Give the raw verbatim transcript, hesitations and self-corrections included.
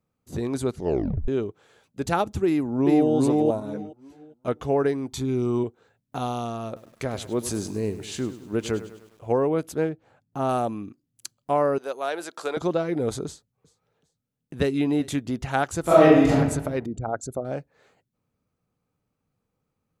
things with lime too. The top three rules of lime, according to, uh, gosh, what's his name? Shoot, Richard Horowitz, maybe, um, are that lime is a clinical diagnosis, that you need to detoxify, detoxify, detoxify,